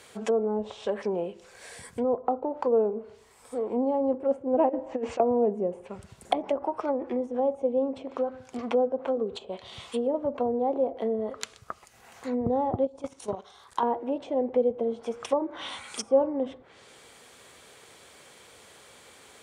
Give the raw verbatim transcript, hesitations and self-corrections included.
до наших дней. Ну, а куклы, мне они просто нравятся с самого детства. Эта кукла называется венчик благополучия. Ее выполняли э, на Рождество, а вечером перед Рождеством зернышко